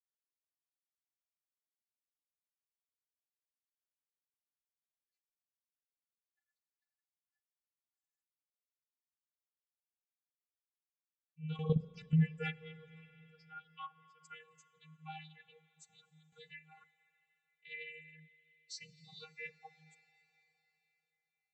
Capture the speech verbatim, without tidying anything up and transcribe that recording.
No, totalmente de acuerdo contigo. O sea, vamos a estar en ese lenguaje, lo vamos a llegar. Eh, sin duda que